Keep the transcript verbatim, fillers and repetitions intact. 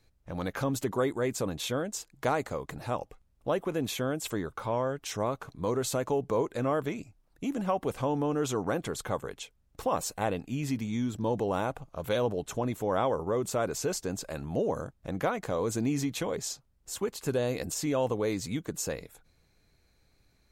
And when it comes to great rates on insurance, Geico can help. Like with insurance for your car, truck, motorcycle, boat, and R V. Even help with homeowners or renters coverage. Plus, add an easy-to-use mobile app, available twenty-four hour roadside assistance, and more, and Geico is an easy choice. Switch today and see all the ways you could save.